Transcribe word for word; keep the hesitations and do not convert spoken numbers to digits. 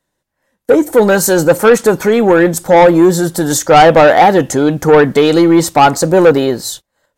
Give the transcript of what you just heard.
Faithfulness is the first of three words Paul uses to describe our attitude toward daily responsibilities.